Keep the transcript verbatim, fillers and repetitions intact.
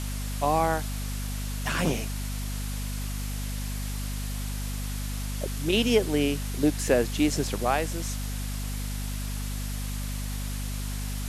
are dying. Immediately, Luke says, Jesus arises.